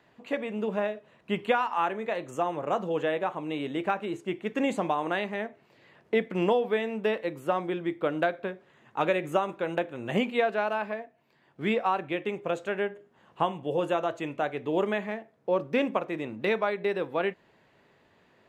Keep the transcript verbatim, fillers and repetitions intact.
मुख्य बिंदु है कि क्या आर्मी का एग्जाम रद्द हो जाएगा, हमने ये लिखा कि इसकी कितनी संभावनाएं हैं। If know when the exam will be conduct, अगर एग्जाम कंडक्ट नहीं किया जा रहा है, वी आर गेटिंग फ्रस्ट्रेटेड, हम बहुत ज्यादा चिंता के दौर में हैं और दिन प्रतिदिन day by day the worried